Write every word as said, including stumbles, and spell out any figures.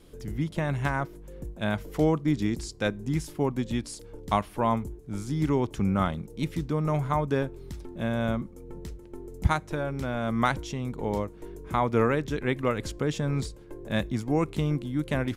We can have uh, four digits, that these four digits are from zero to nine. If you don't know how the um, pattern uh, matching or how the reg regular expressions uh, is working, you can